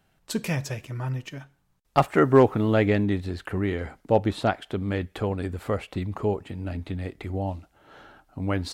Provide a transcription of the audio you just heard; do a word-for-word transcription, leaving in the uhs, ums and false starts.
to caretaker manager. After a broken leg ended his career, Bobby Saxton made Tony the first team coach in nineteen eighty-one, and when